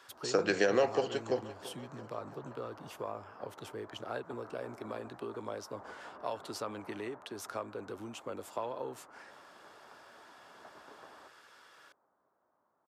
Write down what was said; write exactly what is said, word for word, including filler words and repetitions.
Das Ça Projekt devient regional n'importe im, quoi. im Süden in Baden-Württemberg. Ich war auf der Schwäbischen Alb in einer kleinen Gemeinde Bürgermeister, auch zusammen gelebt. Es kam dann der Wunsch meiner Frau auf,